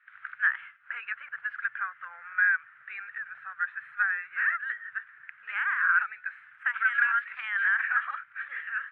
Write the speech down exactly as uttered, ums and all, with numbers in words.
Nej, Peg, jag tänkte att vi skulle prata om eh, din U S A versus Sverige-liv. Ja. Yeah. Jag kan inte... Så här, Hannah Montana.